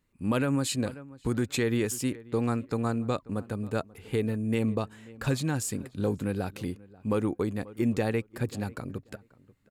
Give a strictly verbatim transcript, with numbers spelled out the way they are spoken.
ꯃꯔꯝ ꯑꯁꯤꯅ ꯄꯨꯗꯨꯆꯦꯔꯤ ꯑꯁꯤ ꯇꯣꯉꯥꯟ ꯇꯣꯉꯥꯟꯕ ꯃꯇꯝꯗ ꯍꯦꯟꯅ ꯅꯦꯝꯕ ꯈꯖꯅꯥꯁꯤꯡ ꯂꯧꯗꯨꯅ ꯂꯥꯛꯂꯤ, ꯃꯔꯨꯑꯣꯏꯅ ꯏꯟꯗꯥꯏꯔꯦꯛꯠ ꯈꯖꯅꯥ ꯀꯥꯡꯂꯨꯞꯇ꯫